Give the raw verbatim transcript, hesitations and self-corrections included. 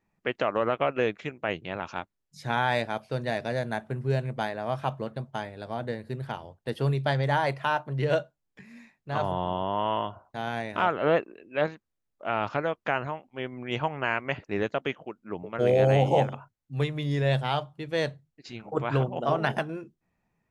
ไปจอดรถแล้วก็เดินขึ้นไปอย่างเงี้ยเหรอครับใช่ครับส่วนใหญ่ก็จะนัดเพื่อนๆกันไปแล้วก็ขับรถกันไปแล้วก็เดินขึ้นเขาแต่ช่วงนี้ไปไม่ได้ทากมันเยอะหน้าอ๋อฝนใช่ครับ อ้าวแล้วแล้วอ่าเขาเรียกว่าการห้องมีมีห้องน้ำไหมหรือเราต้องไปขุดหลุมโอ้โหมันหรืออะไรอย่างเงี้ยเหรอไม่มีเลยครับพี่เป็ดจริงปะขุดหลุมโอ้โหเท่านั้น